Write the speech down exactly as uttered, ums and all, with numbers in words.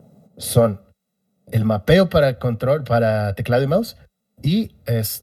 son el mapeo para control, para teclado y mouse, y es